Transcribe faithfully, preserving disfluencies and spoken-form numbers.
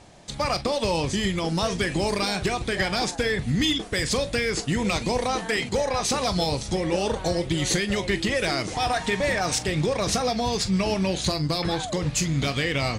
Para todos, y no más de gorra, ya te ganaste mil pesotes y una gorra de Gorras Álamos, color o diseño que quieras, para que veas que en Gorras Álamos no nos andamos con chingaderas.